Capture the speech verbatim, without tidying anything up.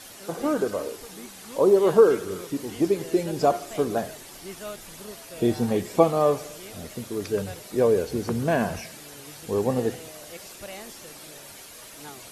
I've heard about it. Oh, you ever heard of people giving things up for Lent? He's made fun of. I think it was in, oh yes, it was in MASH, where one of the